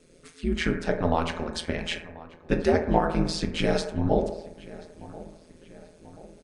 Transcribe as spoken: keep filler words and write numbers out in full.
Future technological expansion. The deck markings suggest multiple